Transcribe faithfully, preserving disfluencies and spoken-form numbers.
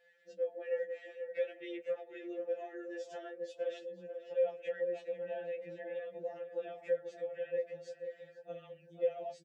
So winner going to be probably a little bit harder this time, especially with the playoff trips going at it, because you're going to have a lot of playoff trips going at it, because um, you got Austin